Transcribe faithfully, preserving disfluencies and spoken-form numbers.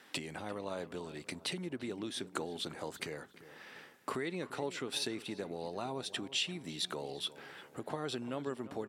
Safety and high reliability continue to be elusive goals in healthcare. Creating a culture of safety that will allow us to achieve these goals requires a number of important